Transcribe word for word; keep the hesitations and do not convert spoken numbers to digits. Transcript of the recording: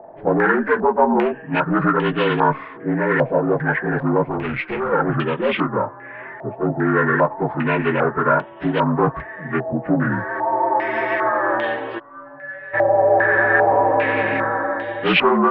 Cuando he interpretando magníficamente además una de las arias más conocidas en la historia de la música clásica, que está incluida en el acto final de la ópera Turandot de Puccini. Es el